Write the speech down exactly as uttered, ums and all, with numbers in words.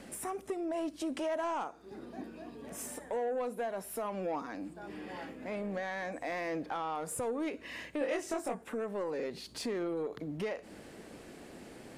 Something made you get up. Or was that a someone? someone. Amen. And uh, so we, you know, it's just a privilege to get